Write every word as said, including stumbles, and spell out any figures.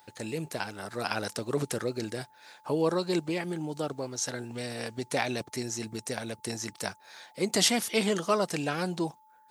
اتكلمت على الر على تجربة الراجل ده. هو الراجل بيعمل مضاربة مثلًا، ما بتعلى بتنزل، بتعلى بتنزل بتاع. أنت شايف إيه الغلط اللي عنده